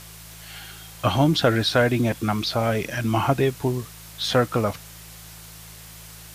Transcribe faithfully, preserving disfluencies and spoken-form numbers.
Ahoms are residing at Namsai and Mahadevpur circle of